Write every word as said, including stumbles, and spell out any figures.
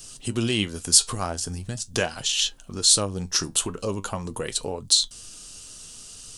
He believed that the surprise and the immense dash of the southern troops would overcome the great odds.